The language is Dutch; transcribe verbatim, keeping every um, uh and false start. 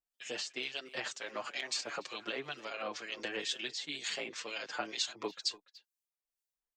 resteren echter nog ernstige problemen waarover in de resolutie geen vooruitgang is geboekt.